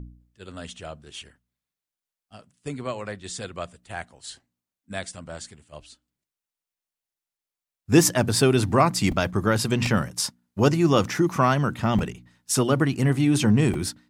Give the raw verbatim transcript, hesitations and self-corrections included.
Did a nice job this year. Uh, think about what I just said about the tackles. Next on Basket of Phelps. This episode is brought to you by Progressive Insurance. Whether you love true crime or comedy, celebrity interviews or news,